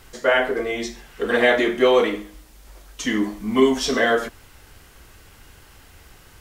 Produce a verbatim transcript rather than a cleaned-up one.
back of the knees, they're going to have the ability to move some air through.